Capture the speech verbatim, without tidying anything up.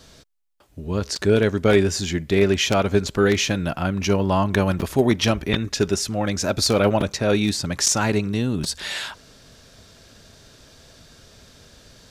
What's good, everybody? This is your daily shot of inspiration. I'm Joe Longo, and before we jump into this morning's episode, I want to tell you some exciting news.